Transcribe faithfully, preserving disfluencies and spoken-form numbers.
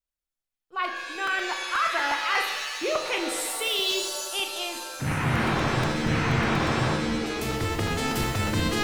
like none other. As you can see, it is